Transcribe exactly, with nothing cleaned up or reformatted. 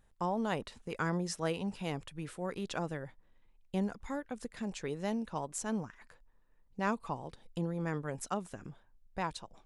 All night the armies lay encamped before each other, in a part of the country then called Senlac, now called, in remembrance of them, Battle.